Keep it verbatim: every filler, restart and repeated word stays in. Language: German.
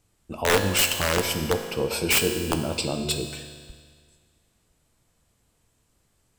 Augen streifen Doktorfische in den Atlantik.